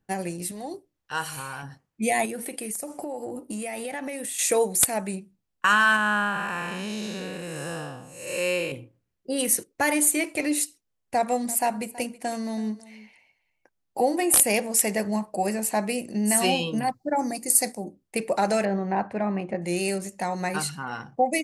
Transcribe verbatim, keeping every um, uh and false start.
jornalismo. Aham. E aí eu fiquei, socorro. E aí era meio show, sabe? Ah, é. Isso, parecia que eles estavam, sabe, tentando convencer você de alguma coisa, sabe? Não Sim. naturalmente, tipo, tipo, adorando naturalmente a Deus e tal, mas Aham.